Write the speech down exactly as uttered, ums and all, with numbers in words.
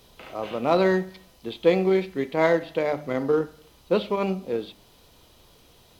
of another distinguished retired staff member. This one is